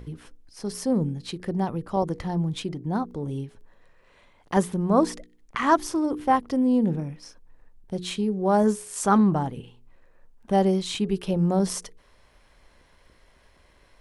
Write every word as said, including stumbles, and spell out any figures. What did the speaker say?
so soon that she could not recall the time when she did not believe, as the most absolute fact in the universe, that she was somebody. That is, she became most